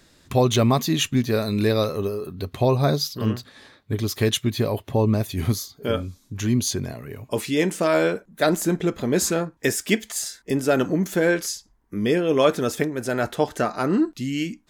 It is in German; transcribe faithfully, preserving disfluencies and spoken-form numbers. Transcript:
Paul Giamatti spielt ja einen Lehrer, oder der Paul heißt, mhm. und Nicolas Cage spielt hier auch Paul Matthews ja. im Dream Scenario. Auf jeden Fall ganz simple Prämisse. Es gibt in seinem Umfeld mehrere Leute, und das fängt mit seiner Tochter an, die